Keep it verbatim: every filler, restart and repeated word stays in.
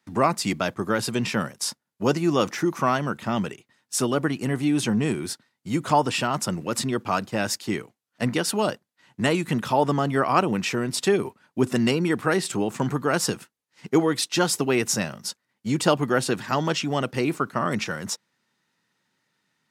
Brought to you by Progressive Insurance. Whether you love true crime or comedy, celebrity interviews or news, you call the shots on what's in your podcast queue. And guess what? Now you can call them on your auto insurance too with the Name Your Price tool from Progressive. It works just the way it sounds. You tell Progressive how much you want to pay for car insurance,